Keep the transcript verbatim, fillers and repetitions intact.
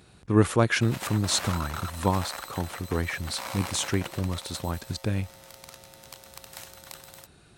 The reflection from the sky of vast conflagrations made the street almost as light as day.